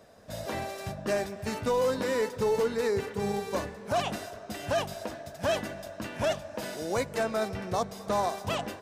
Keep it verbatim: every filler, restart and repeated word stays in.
ده انت تقلك تقلك طوبة هي هي هي هي وكمان نطة